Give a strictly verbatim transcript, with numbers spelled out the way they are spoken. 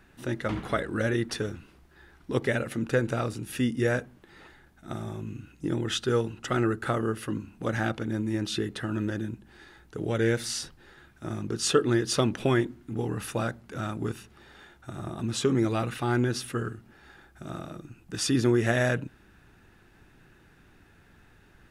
I think I'm quite ready to look at it from ten thousand feet yet. Um, you know, we're still trying to recover from what happened in the N C double A tournament and the what-ifs. Um, but certainly at some point we'll reflect uh, with, uh, I'm assuming, a lot of fondness for uh, the season we had.